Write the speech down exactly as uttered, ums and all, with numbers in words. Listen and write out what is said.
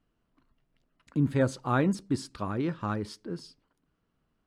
In Vers eins bis drei heißt es: